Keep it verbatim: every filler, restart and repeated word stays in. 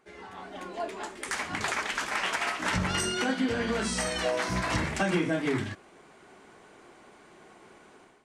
Thank you very much. Thank you, thank you.